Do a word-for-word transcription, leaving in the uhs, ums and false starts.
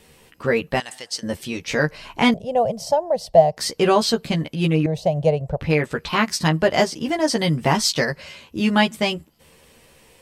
great benefits in the future. And, you know, in some respects, it also can, you know, you're saying getting prepared for tax time, but as even as an investor, you might think,